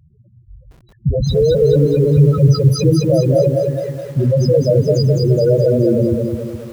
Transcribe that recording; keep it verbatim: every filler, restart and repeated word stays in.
Nació en la Concepción de la Demasiado de la